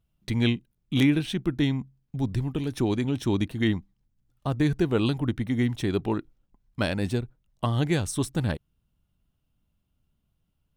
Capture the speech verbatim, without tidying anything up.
മീറ്റിംഗിൽ leadership team ബുദ്ധിമുട്ടുള്ള ചോദ്യങ്ങൾ ചോദിക്കുകയും അദ്ദേഹത്തെ വെള്ളം കുടിപ്പിക്കുകയും ചെയ്തപ്പോൾ മാനേജർ ആകെ അസ്വസ്ഥനായി.